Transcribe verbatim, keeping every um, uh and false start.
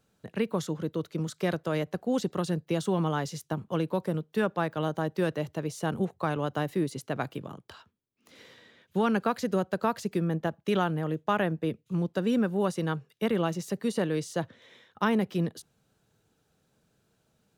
Rikosuhritutkimus kertoi, että kuusi prosenttia suomalaisista oli kokenut työpaikalla tai työtehtävissään uhkailua tai fyysistä väkivaltaa. Vuonna kaksituhattakaksikymmentä tilanne oli parempi, mutta viime vuosina erilaisissa kyselyissä ainakin